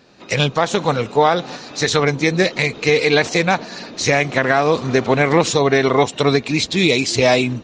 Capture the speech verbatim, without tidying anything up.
en el paso, con el cual se sobreentiende que en la escena se ha encargado de ponerlo sobre el rostro de Cristo y ahí se ha